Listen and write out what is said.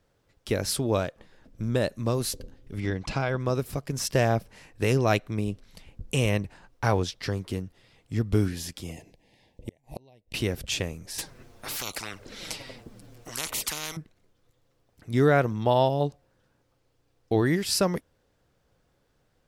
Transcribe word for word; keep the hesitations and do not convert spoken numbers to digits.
Guess what? Met most of your entire motherfucking staff. They like me. And I was drinking your booze again. Yeah, I like P F Chang's. Fuck them. Next time you're at a mall or you're somewhere